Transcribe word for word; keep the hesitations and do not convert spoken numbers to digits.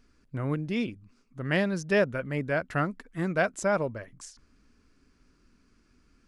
No, indeed. The man is dead that made that trunk and that saddlebags.